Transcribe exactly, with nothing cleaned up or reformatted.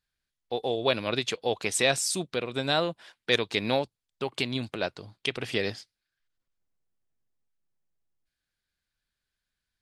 O, o bueno, mejor dicho, o que sea súper ordenado, pero que no toque ni un plato. ¿Qué prefieres?